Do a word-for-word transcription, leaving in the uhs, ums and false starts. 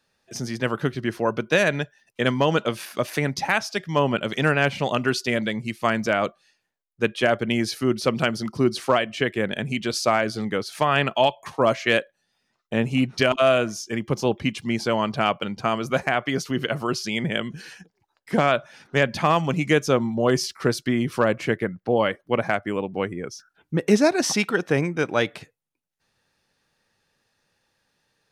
since he's never cooked it before. But then in a moment of a fantastic moment of international understanding, he finds out that Japanese food sometimes includes fried chicken, and he just sighs and goes, fine, I'll crush it. And he does, and he puts a little peach miso on top, and Tom is the happiest we've ever seen him. God, man, Tom, when he gets a moist, crispy fried chicken, boy, what a happy little boy he is. Is that a secret thing that, like,